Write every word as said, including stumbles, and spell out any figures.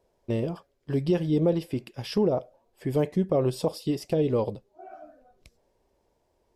Le guerrier maléfique Ashula fut vaincu par le sorcier Skylord.